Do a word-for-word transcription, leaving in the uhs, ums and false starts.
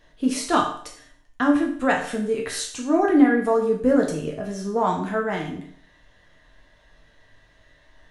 He stopped, out of breath from the extraordinary volubility of his long harangue.